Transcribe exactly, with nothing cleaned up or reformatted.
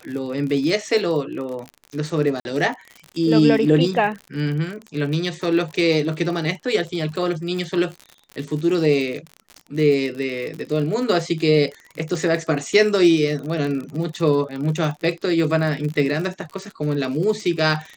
lo embellece, lo, lo, lo sobrevalora. Y lo glorifica. Los ni- uh-huh, y los niños son los que los que toman esto, y al fin y al cabo los niños son los, el futuro de, de, de, de todo el mundo, así que esto se va esparciendo y, bueno, en, mucho, en muchos aspectos ellos van a, integrando estas cosas como en la música,